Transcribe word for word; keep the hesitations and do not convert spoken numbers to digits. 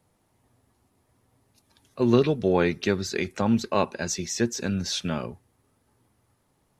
A little boy gives a thumbs up as he sits in the snow.